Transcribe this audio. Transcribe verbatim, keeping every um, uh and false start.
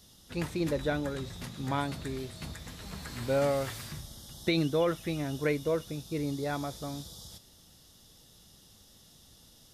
You can see in the jungle is monkeys, bears, pink dolphin and great dolphin here in the Amazon.